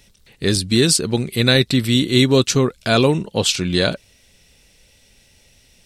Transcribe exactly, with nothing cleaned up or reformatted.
SBS এবং এনআইটিভি এই বছর অ্যালোন অস্ট্রেলিয়া